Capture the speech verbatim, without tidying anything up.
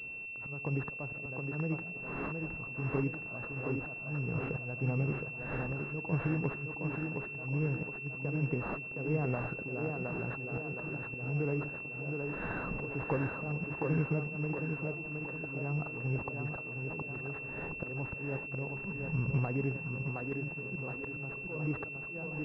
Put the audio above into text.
personas con discapacidad en Latinoamérica, un proyecto para niños en Latinoamérica, no conseguimos, no conseguimos también específicamente que vean las, que vean las, las, las, mundo de la isla, pues escolarizan, los niños latinoamericanos, latinoamericanos verán a los niños con discapacidad, tenemos mayores, mayores, mayores, más con discapacidad.